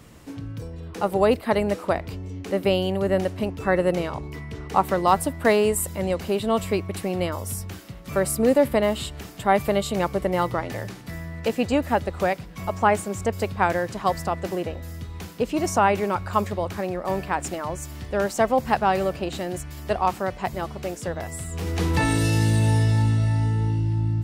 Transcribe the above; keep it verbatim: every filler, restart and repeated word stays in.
Avoid cutting the quick, the vein within the pink part of the nail. Offer lots of praise and the occasional treat between nails. For a smoother finish, try finishing up with a nail grinder. If you do cut the quick, apply some styptic powder to help stop the bleeding. If you decide you're not comfortable cutting your own cat's nails, there are several Pet Value locations that offer a pet nail clipping service.